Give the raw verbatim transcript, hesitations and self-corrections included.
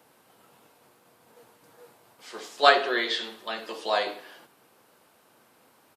for flight duration, length of flight,